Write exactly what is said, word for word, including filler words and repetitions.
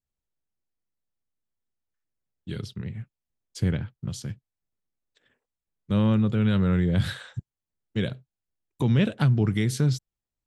Dios mío. Será, no sé. No, no tengo ni la menor idea. Mira, comer hamburguesas